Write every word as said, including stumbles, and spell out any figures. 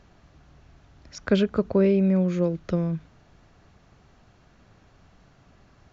скажи какое имя у желтого